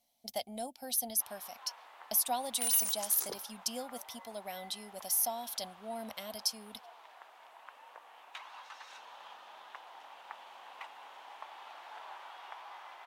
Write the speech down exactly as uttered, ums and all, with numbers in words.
that no person is perfect. Astrologers suggest that if you deal with people around you with a soft and warm attitude,